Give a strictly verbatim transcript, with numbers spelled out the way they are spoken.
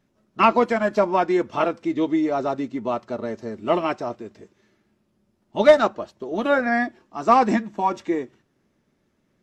नाको चने चबवा दिए, भारत की जो भी आजादी की बात कर रहे थे, लड़ना चाहते थे, हो गए ना पस्त। तो उन्होंने आजाद हिंद फौज के